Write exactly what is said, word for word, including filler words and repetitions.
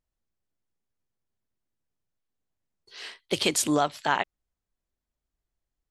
The kids love that.